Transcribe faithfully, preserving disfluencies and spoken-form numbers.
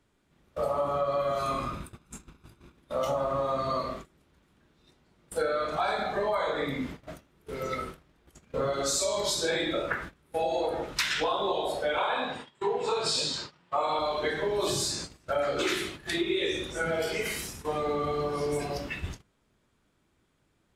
Uh, uh, uh, I'm providing uh, uh, source data for one of the run users uh, because uh, if, the, uh, if uh,